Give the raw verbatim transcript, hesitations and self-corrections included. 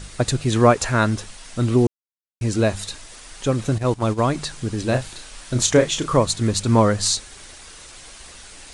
I took his right hand, and Lord his left. Jonathan held my right with his left, and stretched across to Mister Morris.